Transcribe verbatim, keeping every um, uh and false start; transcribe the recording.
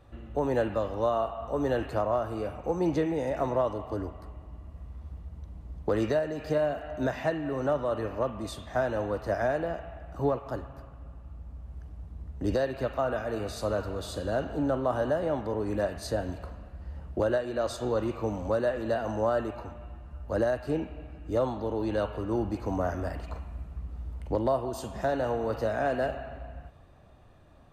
ومن البغضاء ومن الكراهية ومن جميع أمراض القلوب. ولذلك محل نظر الرب سبحانه وتعالى هو القلب. لذلك قال عليه الصلاة والسلام: إن الله لا ينظر إلى أجسامكم ولا إلى صوركم ولا إلى أموالكم ولكن ينظر إلى قلوبكم وأعمالكم. والله سبحانه وتعالى